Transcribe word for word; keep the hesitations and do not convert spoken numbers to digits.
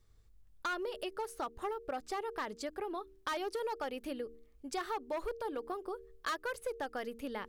ଆମେ ଏକ ସଫଳ ପ୍ରଚାର କାର୍ଯ୍ୟକ୍ରମ ଆୟୋଜନ କରିଥିଲୁ ଯାହା ବହୁତ ଲୋକଙ୍କୁ ଆକର୍ଷିତ କରିଥିଲା।